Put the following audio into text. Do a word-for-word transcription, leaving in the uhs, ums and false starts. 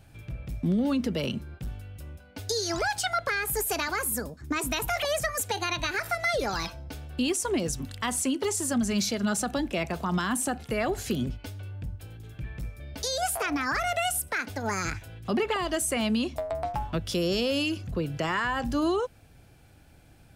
Muito bem. E o último passo será o azul, mas desta vez vamos pegar a garrafa maior. Isso mesmo. Assim precisamos encher nossa panqueca com a massa até o fim. E está na hora da espátula. Obrigada, Sammy. Ok, cuidado.